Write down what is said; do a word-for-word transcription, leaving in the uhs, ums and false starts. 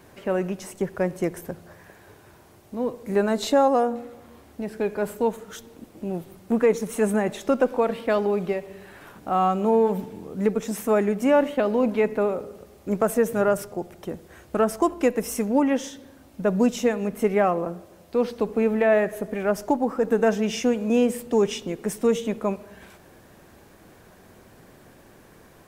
В археологических контекстах. Ну, для начала несколько слов. Ну, вы, конечно, все знаете, что такое археология, но для большинства людей археология – это непосредственно раскопки. Но раскопки – это всего лишь добыча материала. То, что появляется при раскопах, это даже еще не источник. Источником